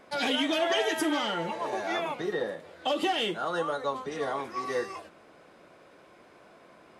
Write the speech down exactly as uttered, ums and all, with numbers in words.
Hey, you gonna bring it tomorrow? Yeah, I'm gonna be there. Okay. Not only am I gonna be there, I'm gonna be there